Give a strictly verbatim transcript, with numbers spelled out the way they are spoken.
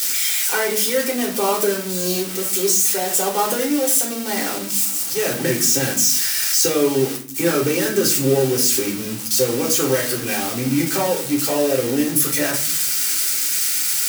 Alright, if you're gonna bother me with these threats, I'll bother you with some of my own. Yeah, it makes sense. So, you know, they end this war with Sweden. So what's her record now? I mean, you call you call that a win for Kath?